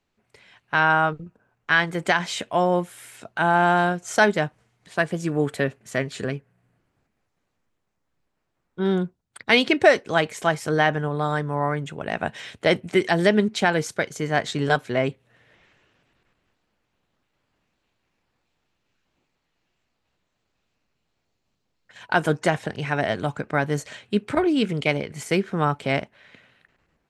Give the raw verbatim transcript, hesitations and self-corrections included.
um, and a dash of uh, soda, so fizzy water, essentially. Mm. And you can put like slice of lemon or lime or orange or whatever. The, the, a limoncello spritz is actually lovely. Oh, they'll definitely have it at Lockett Brothers. You probably even get it at the supermarket.